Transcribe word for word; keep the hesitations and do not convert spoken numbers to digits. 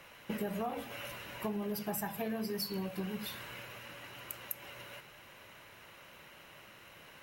de terror como los pasajeros de su autobús.